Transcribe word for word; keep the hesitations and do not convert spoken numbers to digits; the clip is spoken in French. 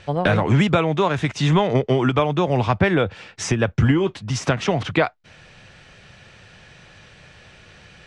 Alors, huit ballons d'or, effectivement. On, on, le ballon d'or, on le rappelle, c'est la plus haute distinction, en tout cas